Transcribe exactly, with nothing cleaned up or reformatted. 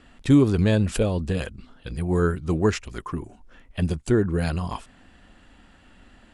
Two of the men fell dead, and they were the worst of the crew, and the third ran off.